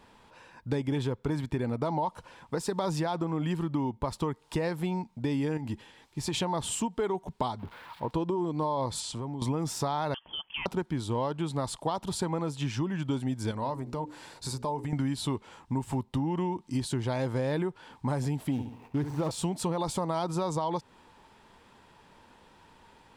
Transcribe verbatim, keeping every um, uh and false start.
da Igreja Presbiteriana da Moca, vai ser baseado no livro do pastor Kevin DeYoung, que se chama Super Ocupado. Ao todo, nós vamos lançar quatro episódios nas quatro semanas de julho de dois mil e dezenove, então se você está ouvindo isso no futuro, isso já é velho, mas enfim, esses assuntos são relacionados às aulas